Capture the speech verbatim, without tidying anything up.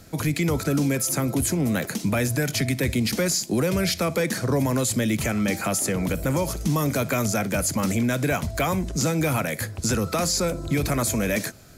Օգնիկին օգնելու մեծ ցանկություն ունեք, բայց դեռ չգիտեք ինչպես, ուրեմն շտապեք Ռոմանոս Մելիքյան մեկ հասցեում գտնվող մանկական զարգացման հիմնադրամ կամ զանգահարեք զրո տասը յոթանասունութ երեք